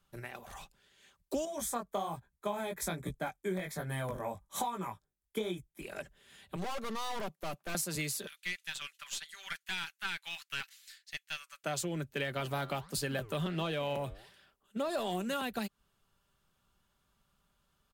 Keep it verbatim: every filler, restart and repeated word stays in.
euroa. kuusisataakahdeksankymmentäyhdeksän euroa hana keittiöön. Ja mua alkoi naurattaa tässä siis keittiösuunnittelussa juuri tää, tää kohta. Ja sitten tota, tää suunnittelija kanssa vähän katsoi silleen, että no joo, no joo, ne aika